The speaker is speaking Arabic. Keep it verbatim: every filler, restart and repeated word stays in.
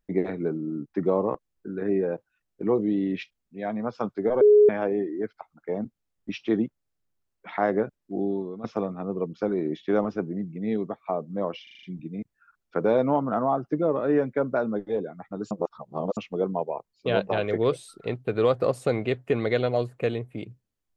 اتجاه للتجاره اللي هي اللي هو بيش يعني مثلا تجاره، هيفتح مكان يشتري حاجه، ومثلا هنضرب مثال يشتريها مثلا ب مية جنيه ويبيعها ب مية وعشرين جنيه، فده نوع من انواع التجاره ايا كان بقى المجال. يعني احنا لسه ما عملناش مجال مع بعض، بس يعني بوضح يعني الفكره. بص، انت دلوقتي اصلا جبت المجال اللي انا عاوز اتكلم فيه.